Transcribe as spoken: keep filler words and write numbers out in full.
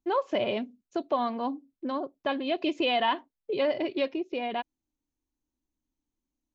No sé, supongo. No, tal vez yo quisiera. Yo, yo quisiera.